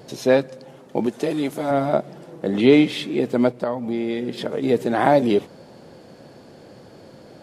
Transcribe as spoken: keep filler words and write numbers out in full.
مؤسسات، وبالتالي فالجيش يتمتع بشرعية عالية.